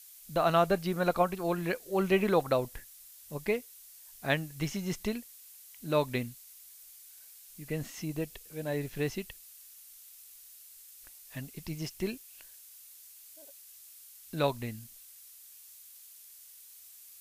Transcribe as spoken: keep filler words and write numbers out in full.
the another Gmail account is al already logged out. Okay, and this is still logged in. You can see that when I refresh it, and it is still logged in.